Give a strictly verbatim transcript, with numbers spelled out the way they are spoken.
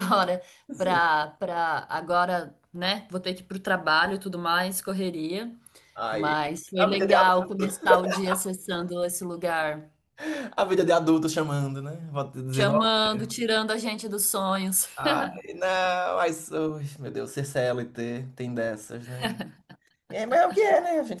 agora Sim. para para agora, né? Vou ter que ir pro trabalho e tudo mais, correria. Aí, Mas foi a vida de legal adulto. começar o dia acessando esse lugar, A vida de adulto chamando, né? Vou te dizer, chamando, tirando a gente dos sonhos. ai, não, mas, ui, meu Deus, ser C L T tem dessas, né? É, mas é o que é, né? A gente